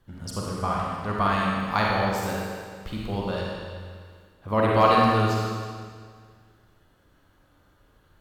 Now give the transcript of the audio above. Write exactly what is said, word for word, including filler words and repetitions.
That's what they're buying. They're buying eyeballs that people that have already bought into those